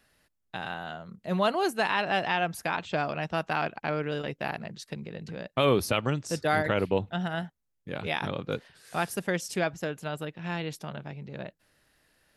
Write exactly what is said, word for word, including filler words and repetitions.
Um, and one was the Ad- Adam Scott show, and I thought that would, I would really like that, and I just couldn't get into it. Oh, Severance, the dark, incredible. Uh huh. Yeah, yeah. I loved it. I watched the first two episodes, and I was like, I just don't know if I can do it.